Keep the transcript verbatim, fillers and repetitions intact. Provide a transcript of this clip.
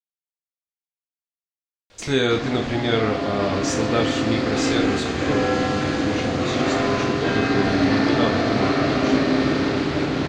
Если ты, например, создашь микросервис, который